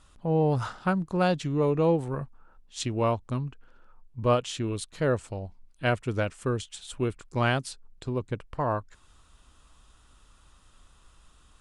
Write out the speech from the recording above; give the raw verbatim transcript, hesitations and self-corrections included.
"Oh, I'm glad you rode over," she welcomed, but she was careful, after that first swift glance, to look at Park.